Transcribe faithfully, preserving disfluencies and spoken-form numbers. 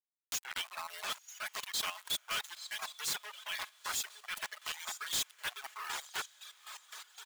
Faculty songs, budgets, and specific plan for significantly increased attendant births.